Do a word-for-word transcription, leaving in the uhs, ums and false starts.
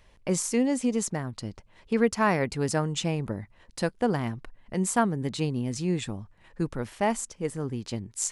As soon as he dismounted, he retired to his own chamber, took the lamp, and summoned the genie as usual, who professed his allegiance.